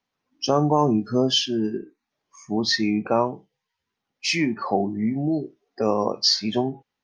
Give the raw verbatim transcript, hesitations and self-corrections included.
专光鱼科是辐鳍鱼纲巨口鱼目的其中